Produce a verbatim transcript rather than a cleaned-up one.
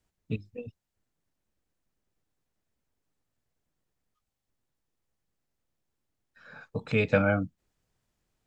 ازاي؟ اوكي، تمام.